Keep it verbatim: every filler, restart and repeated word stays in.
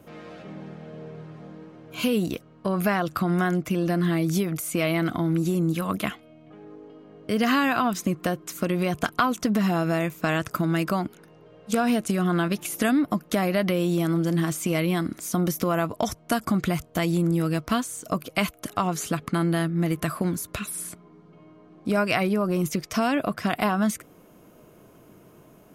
Hej och välkommen till den här ljudserien om yin-yoga. I det här avsnittet får du veta allt du behöver för att komma igång. Jag heter Johanna Wikström och guidar dig genom den här serien som består av åtta kompletta yin-yoga-pass och ett avslappnande meditationspass. Jag är yogainstruktör och har även